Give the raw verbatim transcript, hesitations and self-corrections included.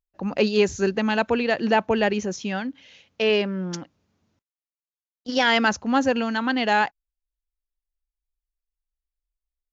como, y ese es el tema de la, polar, la polarización, eh, y además cómo hacerlo de una manera